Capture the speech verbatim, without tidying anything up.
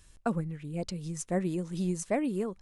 Oh, Henrietta, he is very ill, he is very ill.